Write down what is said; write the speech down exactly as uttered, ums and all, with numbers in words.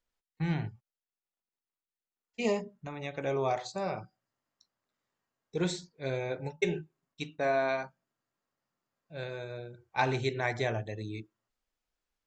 Hmm, iya, namanya kadaluarsa. Terus eh, mungkin kita eh, alihin aja lah dari